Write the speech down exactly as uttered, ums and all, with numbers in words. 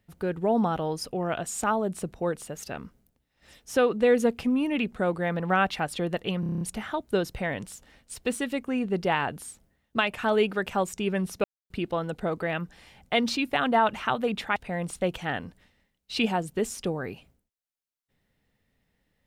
good role models or a solid support system. So there's a community program in Rochester that aims to help those parents, specifically the dads. My colleague Raquel Stevens spoke to people in the program, and she found out how they try parents they can. She has this story.